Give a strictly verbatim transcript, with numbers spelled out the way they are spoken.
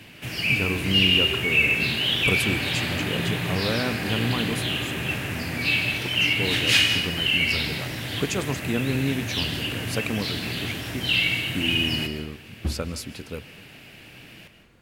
Я розумію, як працюють ці речі, але я не маю досвіду. Тобто, що я туди навіть не заглядаю. Хоча, знову ж таки, я ні, ні від чого не заглядаю. Всяке може бути в житті, і все на світі треба